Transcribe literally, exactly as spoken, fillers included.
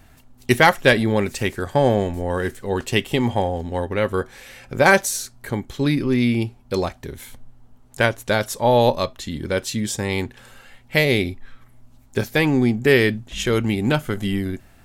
If after that you want to take her home, or if or take him home, or whatever, that's completely elective. That's that's all up to you. That's you saying, hey, the thing we did showed me enough of you